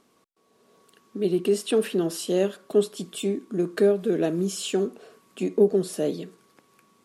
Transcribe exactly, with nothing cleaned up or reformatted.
Mais les questions financières constituent le cœur de la mission du Haut Conseil.